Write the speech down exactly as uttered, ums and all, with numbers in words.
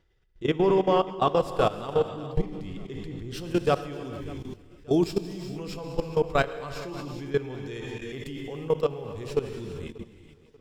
Abroma Augusta নামক উদ্ভিদটি একটি ভেষজ জাতীয় উদ্ভিদ। ঔষধি গুণসম্পন্ন প্রায় পাঁচশো উদ্ভিদের মধ্যে এটি অন্যতম ভেষজ উদ্ভিদ।